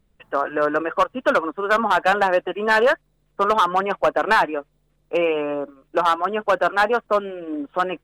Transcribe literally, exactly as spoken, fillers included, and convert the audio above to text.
Lo, lo mejorcito, lo que nosotros llamamos acá en las veterinarias, son los amonios cuaternarios. Eh, los amonios cuaternarios son, son